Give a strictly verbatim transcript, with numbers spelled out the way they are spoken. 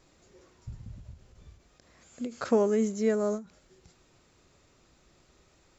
приколы сделала